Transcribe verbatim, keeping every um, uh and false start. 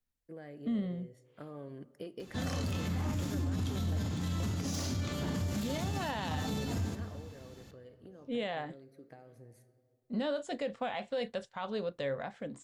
Like, Mm. yes, um, it it kinda it it it reminds me of, like, older movies, Yeah. like, not older, older, but, you know, back in the Yeah. early two thousands. No, that's a good point. I feel like that's probably what they're referencing.